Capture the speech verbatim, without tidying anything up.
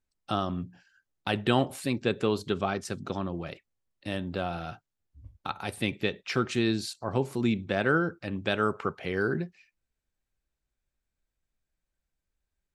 Um, I don't think that those divides have gone away. And uh, I think that churches are hopefully better and better prepared